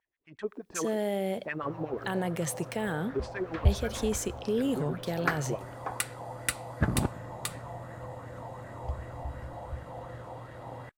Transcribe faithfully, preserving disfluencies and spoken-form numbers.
Σε αναγκαστικά έχει αρχίσει λίγο και αλλάζει.